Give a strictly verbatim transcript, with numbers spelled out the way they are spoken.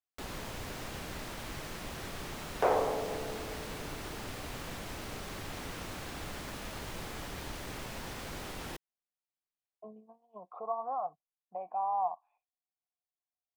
음 그러면 내가